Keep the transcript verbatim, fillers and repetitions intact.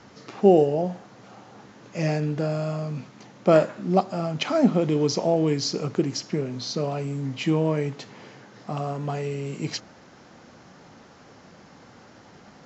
poor, and um, but uh, childhood, it was always a good experience. So I enjoyed uh, my experience.